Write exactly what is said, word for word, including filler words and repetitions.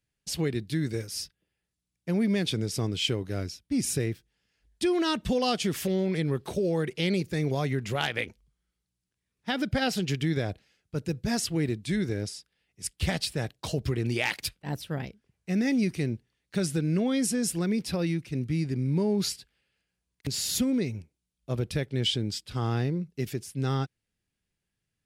best way to do this, and we mentioned this on the show, guys, be safe. Do not pull out your phone and record anything while you're driving. Have the passenger do that. But the best way to do this is catch that culprit in the act. That's right. And then you can, because the noises, let me tell you, can be the most consuming of a technician's time if it's not